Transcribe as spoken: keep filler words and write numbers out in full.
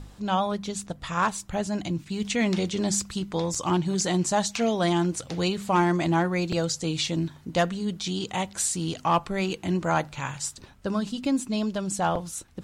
acknowledges the past, present, and future Indigenous peoples on whose ancestral lands Wave Farm and our radio station, W G X C, operate and broadcast. The Mohicans named themselves the